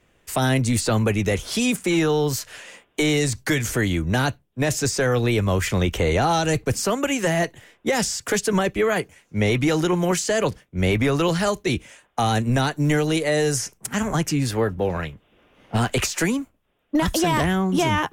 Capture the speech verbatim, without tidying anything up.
find you somebody that he feels is good for you, not necessarily emotionally chaotic, but somebody that, yes, Kristen might be right, maybe a little more settled, maybe a little healthy, uh, not nearly as, I don't like to use the word boring, uh, extreme, no, ups yeah, and downs. Yeah, and-